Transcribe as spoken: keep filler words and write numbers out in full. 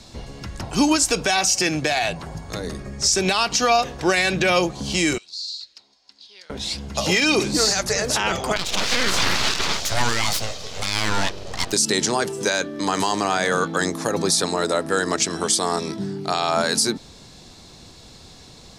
Who was the best in bed? Right. Sinatra, Brando, Hughes. Hughes. Oh, Hughes. You don't have to answer that question. At this stage in life, that my mom and I are, are incredibly similar, that I very much am her son. Uh, it's a